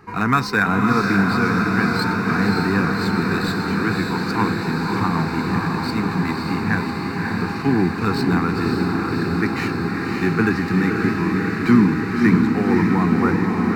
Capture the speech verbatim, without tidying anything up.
I must say I've never been so impressed by anybody else with this terrific authority and power he had. It seemed to me that he had the full personality, the conviction, the ability to make people do things all in one way.